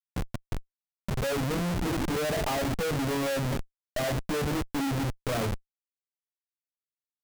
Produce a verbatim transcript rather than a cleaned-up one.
The wings were also lowered as safety is tried.